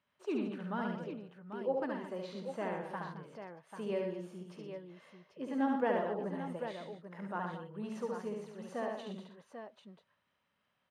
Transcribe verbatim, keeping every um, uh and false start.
You need reminding, the organisation Sarah founded, C O E C T, is an umbrella organisation combining resources, research and